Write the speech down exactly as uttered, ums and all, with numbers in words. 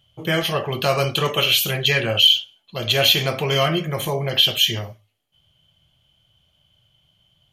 Els europeus reclutaven tropes estrangeres; l'exèrcit napoleònic no fou una excepció.